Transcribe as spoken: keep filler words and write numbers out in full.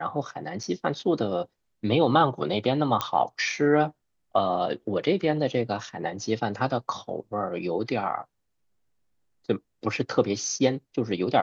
然后海南鸡饭做的没有曼谷那边那么好吃。呃，我这边的这个海南鸡饭，它的口味儿有点儿就不是特别鲜，就是有点